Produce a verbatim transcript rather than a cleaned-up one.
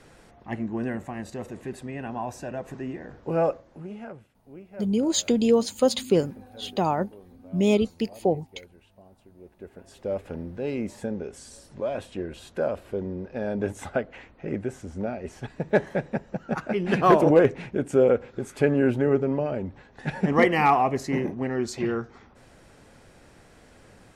I can go in there and find stuff that fits me, and I'm all set up for the year. Well, we have, we have the new studio's first film starred Mary Pickford. Sponsored with different stuff, and they send us last year's stuff, and, and it's like, hey, this is nice. I know. It's a way, it's a it's ten years newer than mine. And right now, obviously, winter's here.